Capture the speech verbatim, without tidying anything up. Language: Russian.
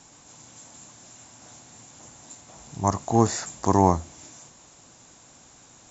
морковь про